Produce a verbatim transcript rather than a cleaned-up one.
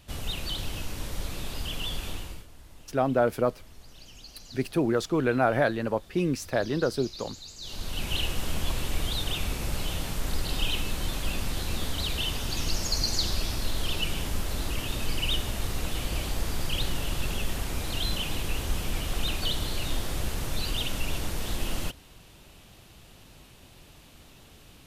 Därför att Victoria skulle den här helgen, det var pingsthelgen dessutom.